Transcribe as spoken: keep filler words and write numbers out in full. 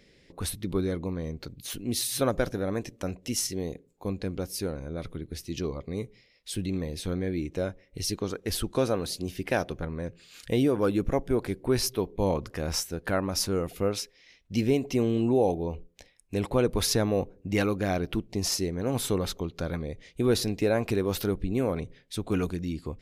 questo tipo di argomento. Mi si sono aperte veramente tantissime contemplazioni nell'arco di questi giorni su di me, sulla mia vita e su cosa, e su cosa hanno significato per me. E io voglio proprio che questo podcast, Karma Surfers, diventi un luogo nel quale possiamo dialogare tutti insieme, non solo ascoltare me. Io voglio sentire anche le vostre opinioni su quello che dico.